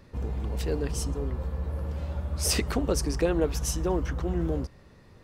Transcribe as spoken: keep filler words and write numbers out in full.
On aura fait un accident. C'est con parce que c'est quand même l'accident le plus con du monde.